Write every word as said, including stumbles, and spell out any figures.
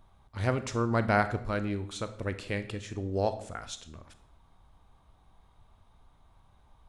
I haven't turned my back upon you except that I can't get you to walk fast enough.